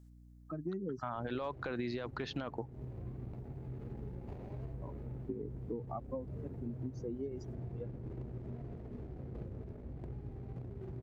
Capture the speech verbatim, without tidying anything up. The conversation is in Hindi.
कर दीजिए। हाँ लॉक कर दीजिए आप कृष्णा को। ओके तो आपका उत्तर बिल्कुल सही है इसमें।